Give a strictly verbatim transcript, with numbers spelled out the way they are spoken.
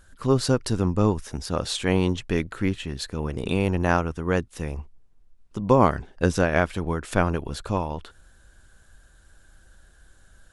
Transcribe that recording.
close up to them both and saw strange big creatures going in and out of the red thing. The barn, as I afterward found it was called.